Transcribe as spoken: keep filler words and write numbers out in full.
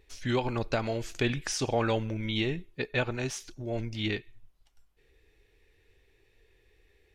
furent notamment Félix Roland-Moumié et Ernest Ouandié.